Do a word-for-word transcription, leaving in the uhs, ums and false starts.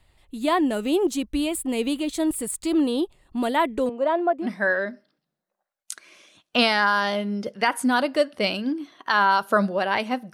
या नवीन जी. P. S. Navigation सिस्टीमनी मला डोंगरांमध्ये her. And that's not a good thing uh, from what I have